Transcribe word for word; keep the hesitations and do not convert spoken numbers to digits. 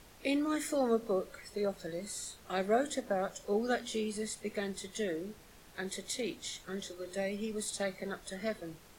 In my former book, Theophilus, I wrote about all that Jesus began to do and to teach until the day he was taken up to heaven.